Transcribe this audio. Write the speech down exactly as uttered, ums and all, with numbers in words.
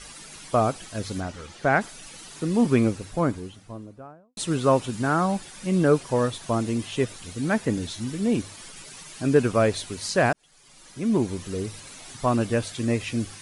But, as a matter of fact, the moving of the pointers upon the dials resulted now in no corresponding shift of the mechanism beneath, and the device was set, immovably, upon a destination